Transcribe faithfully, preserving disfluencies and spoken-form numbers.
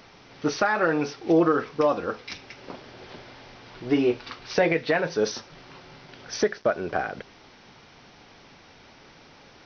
the Saturn's older brother, the Sega Genesis six button pad.